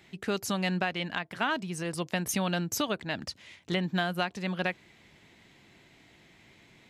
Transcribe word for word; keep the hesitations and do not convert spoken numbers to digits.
die Kürzungen bei den Agrardieselsubventionen zurücknimmt. Lindner sagte dem Redakteur